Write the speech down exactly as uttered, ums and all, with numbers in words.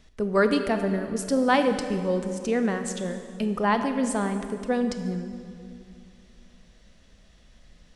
The worthy governor was delighted to behold his dear master, and gladly resigned the throne to him.